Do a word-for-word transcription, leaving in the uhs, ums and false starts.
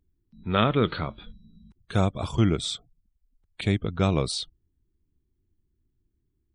Nadelkap, Cap Achilles, Cape Agulhas.